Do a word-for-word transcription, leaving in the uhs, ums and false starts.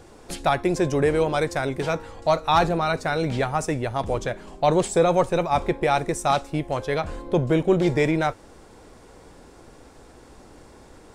Starting से जुड़े हुए हो हमारे चैनल के साथ और आज हमारा चैनल यहां से यहां पहुंचा है और वो सिर्फ और सिर्फ आपके प्यार के साथ ही पहुंचेगा। तो बिल्कुल भी देरी ना